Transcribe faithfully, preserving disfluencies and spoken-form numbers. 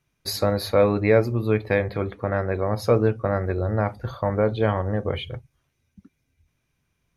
عربستان سعودی از بزرگترین تولید کنندگان و صادر کنندگان نفت خام در جهان میباشد.